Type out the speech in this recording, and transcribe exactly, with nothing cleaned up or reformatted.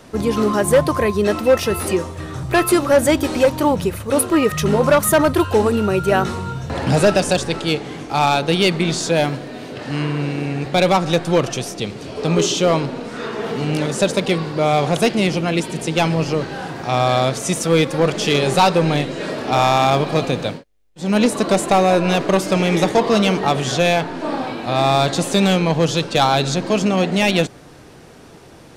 Молодіжну газету «Країна творчості». Працює в газеті п'ять років. Розповів, чому обрав саме друковані медіа. Газета все ж таки а, дає більше м, переваг для творчості, тому що м, все ж таки в газетній журналістиці я можу а, всі свої творчі задуми а, воплотити. Журналістика стала не просто моїм захопленням, а вже а, частиною мого життя, адже кожного дня я